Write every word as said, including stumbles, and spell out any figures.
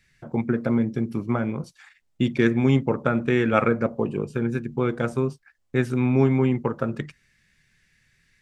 completamente en tus manos y que es muy importante la red de apoyos. En ese tipo de casos es muy, muy importante que